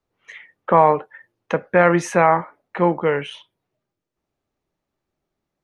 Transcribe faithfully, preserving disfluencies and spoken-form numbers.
called the Parisa Cougars.